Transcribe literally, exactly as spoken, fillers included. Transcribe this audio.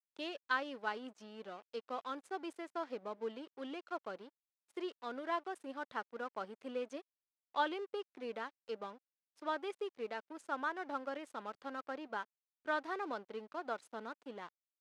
କେଆଇୱାଇଜିର ଏକ ଅଂଶବିଶେଷ ହେବ ବୋଲି ଉଲ୍ଲେଖ କରି ଶ୍ରୀ ଅନୁରାଗ ସିଂହ ଠାକୁର କହିଥିଲେ ଯେ, ଅଲିମ୍ପିକ୍ କ୍ରୀଡ଼ା ଏବଂ ସ୍ୱଦେଶୀ କ୍ରୀଡ଼ାକୁ ସମାନ ଢଙ୍ଗରେ ସମର୍ଥନ କରିବା ପ୍ରଧାନମନ୍ତ୍ରୀଙ୍କ ଦର୍ଶନ ଥିଲା ।